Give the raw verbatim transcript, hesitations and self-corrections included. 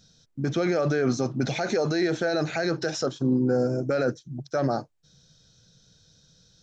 بتواجه قضية بالظبط، بتحاكي قضية فعلا، حاجة بتحصل في البلد، في المجتمع.